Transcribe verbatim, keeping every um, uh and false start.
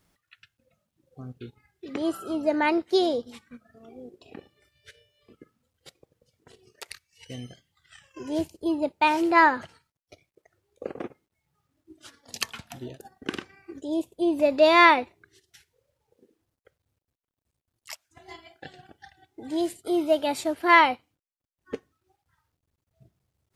Monkey. This is a monkey. Panda. This is a panda. Deer. This is a deer. This is a grasshopper.